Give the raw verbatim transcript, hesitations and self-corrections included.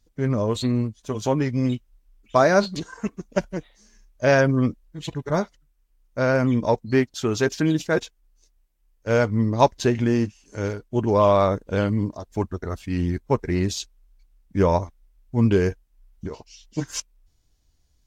bin aus dem so sonnigen Bayern, ähm, bin Fotograf, ähm, auf dem Weg zur Selbstständigkeit, ähm, hauptsächlich äh, Boudoir, ähm, Fotografie, Porträts, ja, Hunde, ja.